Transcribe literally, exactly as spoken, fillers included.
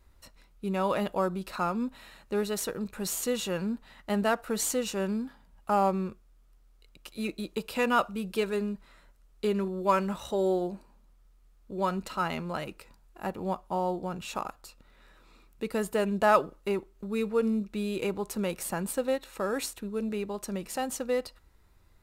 you know, and or become, there's a certain precision, and that precision, um, you, it cannot be given in one whole, one time, like at one, all one shot, because then that it we wouldn't be able to make sense of it first. We wouldn't be able to make sense of it.